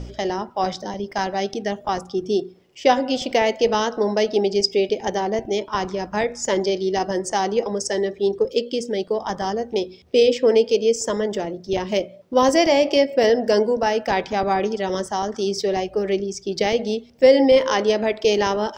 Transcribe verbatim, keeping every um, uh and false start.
खिलाफ फौजदारी कार्रवाई की दरख्वास्त की थी। शाह की शिकायत के बाद मुंबई की मजिस्ट्रेट अदालत ने आलिया भट्ट, संजय लीला भंसाली और मुसन्निफीन को इक्कीस मई को अदालत में पेश होने के लिए समन जारी किया है। वाज़ेह रहे कि फिल्म गंगूबाई काठियावाड़ी रवां साल तीस जुलाई को रिलीज की जाएगी। फिल्म में आलिया भट्ट के अलावा